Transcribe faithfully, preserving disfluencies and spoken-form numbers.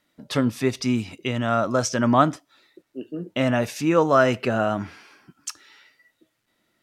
turned fifty in uh, less than a month. Mm-hmm. And I feel like um,